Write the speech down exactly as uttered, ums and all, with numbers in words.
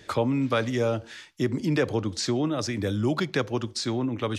kommen, weil ihr eben in der Produktion, also in der Logik der Produktion unglaublich